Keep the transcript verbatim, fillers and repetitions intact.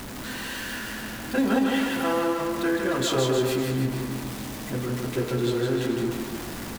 Anyway, um, there you go. So if you ever get the desire to